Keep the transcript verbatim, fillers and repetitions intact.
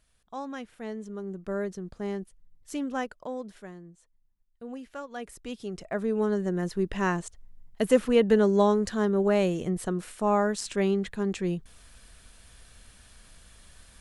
All my friends among the birds and plants seemed like old friends, and we felt like speaking to every one of them as we passed, as if we had been a long time away in some far, strange country.